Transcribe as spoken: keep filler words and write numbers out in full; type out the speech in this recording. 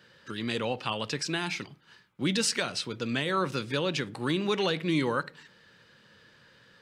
Bree made all politics national. We discuss with the mayor of the village of Greenwood Lake, New York,